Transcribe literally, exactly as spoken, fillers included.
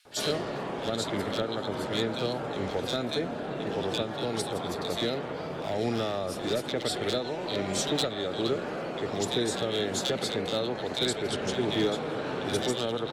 Esto van a significar un acontecimiento importante y por lo tanto nuestra felicitación a una ciudad que ha perseverado en su candidatura, que como ustedes saben se ha presentado por tres veces consecutivas y después de haberlo